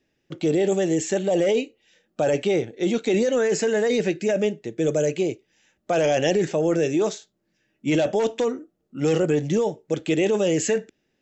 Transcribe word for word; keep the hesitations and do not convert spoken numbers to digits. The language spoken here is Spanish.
querer obedecer la ley. ¿Para qué? Ellos querían obedecer la ley efectivamente, pero ¿para qué? Para ganar el favor de Dios. Y el apóstol los reprendió por querer obedecer,